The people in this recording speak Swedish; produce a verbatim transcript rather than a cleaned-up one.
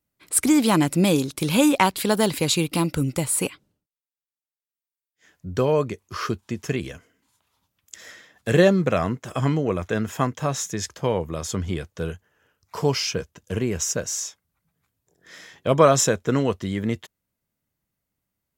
Skriv gärna ett mejl till hej at philadelphiakyrkan punkt se. Dag sjuttiotre. Rembrandt har målat en fantastisk tavla som heter Korset reses. Jag har bara sett den återgiven i